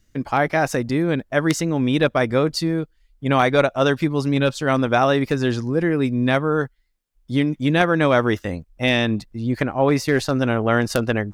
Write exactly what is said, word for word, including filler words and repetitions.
podcasts I do, and every single meetup I go to, you know, I go to other people's meetups around the Valley because there's literally never, you you never know everything. And you can always hear something or learn something or